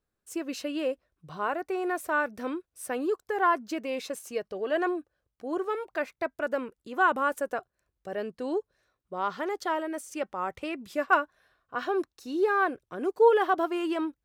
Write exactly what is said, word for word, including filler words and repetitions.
अस्य विषये भारतेन सार्धं संयुक्तराज्यदेशस्य तोलनं पूर्वं कष्टप्रदम् इव अभासत, परन्तु वाहनचालनस्य पाठेभ्यः अहं कियान् अनुकूलः भवेयम्!